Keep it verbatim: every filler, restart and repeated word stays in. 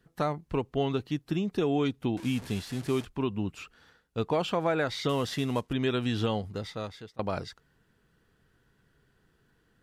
está propondo aqui trinta e oito itens, trinta e oito produtos. Qual a sua avaliação, assim, numa primeira visão dessa cesta básica?